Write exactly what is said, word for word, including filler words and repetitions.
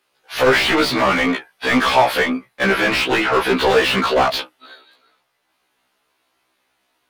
First she was moaning, then coughing, and eventually her ventilation collapsed.